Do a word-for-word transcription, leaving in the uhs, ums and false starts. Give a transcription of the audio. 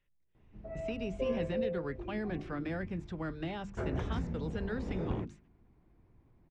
The C D C has ended a requirement for Americans to wear masks in hospitals and nursing homes.